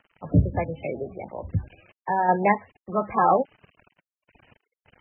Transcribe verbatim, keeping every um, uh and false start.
I'll see if I can show you the example. Um, next, rappel.